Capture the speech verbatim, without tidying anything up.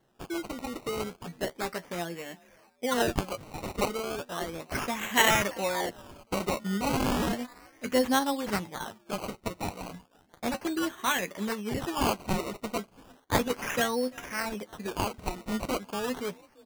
sometimes feeling a bit like a failure. Or I get frustrated, or I get sad, or I get mad. It does not always end well. Let's just put that in. And it can be hard, and the reason why it's hard is because I get so tied to the outcome, and set goals with